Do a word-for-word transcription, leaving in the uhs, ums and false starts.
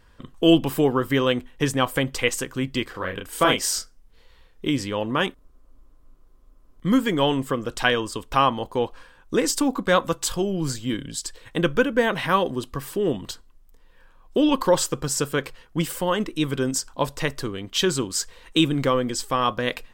all before revealing his now fantastically decorated face. Easy on, mate. Moving on from the tales of Tā Moko, let's talk about the tools used, and a bit about how it was performed. All across the Pacific, we find evidence of tattooing chisels, even going as far back